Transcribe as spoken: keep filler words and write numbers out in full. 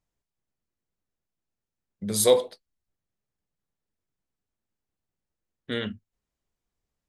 بالظبط. مم.